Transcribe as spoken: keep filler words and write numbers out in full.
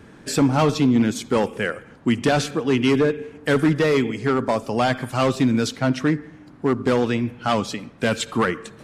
Some housing units built there. We desperately need it. Every day we hear about the lack of housing in this country. We're building housing. That's great.